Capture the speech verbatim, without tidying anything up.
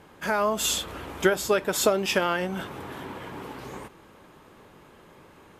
house, dressed like a sunshine.